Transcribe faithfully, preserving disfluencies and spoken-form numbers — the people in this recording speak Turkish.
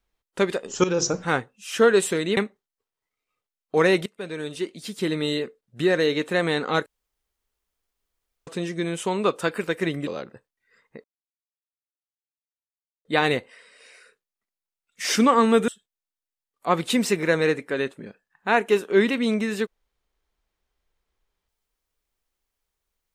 Tabii tabii. Söylesen. Ha, şöyle söyleyeyim. Oraya gitmeden önce iki kelimeyi bir araya getiremeyen altıncı günün sonunda takır takır İngilizcelerdi. Yani şunu anladım. Abi kimse gramere dikkat etmiyor. Herkes öyle bir İngilizce